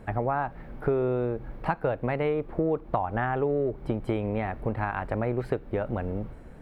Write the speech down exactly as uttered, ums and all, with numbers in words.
นะครับว่าคือถ้าเกิดไม่ได้พูดต่อหน้าลูกจริงๆเนี่ยคุณทาอาจจะไม่รู้สึกเยอะเหมือน